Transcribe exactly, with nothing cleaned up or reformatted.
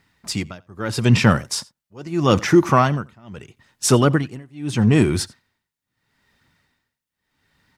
To you by Progressive Insurance. Whether you love true crime or comedy, celebrity interviews or news,